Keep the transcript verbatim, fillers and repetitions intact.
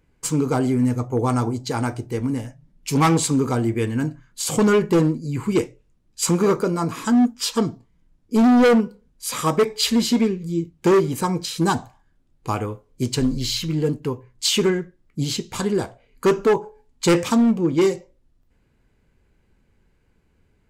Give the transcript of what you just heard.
선거관리위원회가 보관하고 있지 않았기 때문에 중앙선거관리위원회는 손을 댄 이후에 선거가 끝난 한참 일 년 사백칠십 일이 더 이상 지난 바로 이천이십일 년도 칠월 이십팔일 날 그것도 재판부의